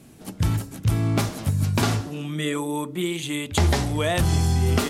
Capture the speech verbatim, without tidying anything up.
O meu objetivo é viver.